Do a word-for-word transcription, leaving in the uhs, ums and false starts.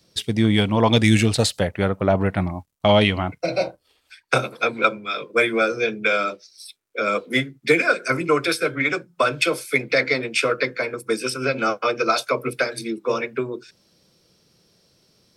with you. You're no longer the usual suspect. You're a collaborator now. How are you, man? I'm, I'm uh, very well. And uh, uh, we did a, have you noticed that we did a bunch of fintech and insurtech kind of businesses? And now in the last couple of times, we've gone into